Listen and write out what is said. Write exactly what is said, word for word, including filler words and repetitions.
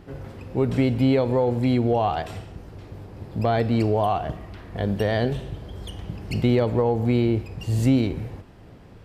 would be d of rho vy by dy, and then d of rho vz